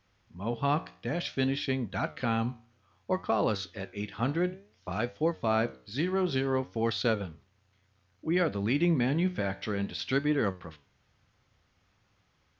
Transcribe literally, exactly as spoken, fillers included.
mohawk dash finishing dot com or call us at eight hundred, five four five, zero zero four seven. We are the leading manufacturer and distributor of professional